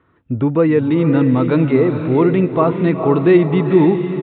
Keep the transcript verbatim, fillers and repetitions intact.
ದುಬೈಯಲ್ಲಿ ನನ್ನ ಮಗಂಗೆ ಬೋರ್ಡಿಂಗ್ ಪಾಸ್ನೇ ಕೊಡದೇ ಇದ್ದಿದ್ದು